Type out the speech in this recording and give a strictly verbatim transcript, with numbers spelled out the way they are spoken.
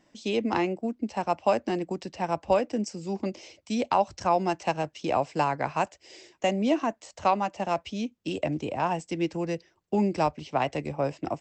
jedem einen guten Therapeuten, eine gute Therapeutin zu suchen, die auch Traumatherapie auf Lager hat. Denn mir hat Traumatherapie, E M D R heißt die Methode, unglaublich weitergeholfen auf